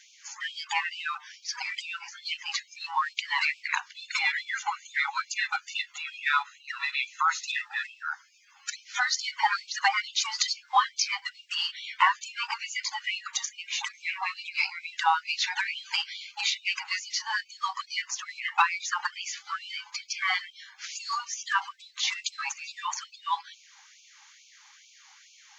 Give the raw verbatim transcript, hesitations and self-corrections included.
First tip, peddlers, if I had to choose just one tip, it would be after you make a visit to the vet, just make sure you know when you get your new dog, make sure they're healthy. You should make a visit to the, the local pet store. You can buy yourself at least five to ten food stuff, food chew toys. You should also, you know,